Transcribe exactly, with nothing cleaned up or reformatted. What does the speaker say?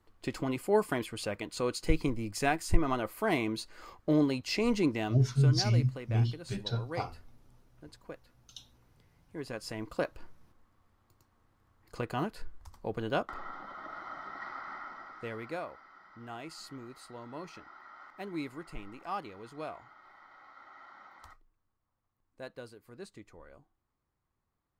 to twenty-four frames per second. So it's taking the exact same amount of frames, only changing them, so now they play back at a slower rate. Let's quit. Here's that same clip. Click on it, open it up. There we go. Nice, smooth, slow motion. And we've retained the audio as well. That does it for this tutorial.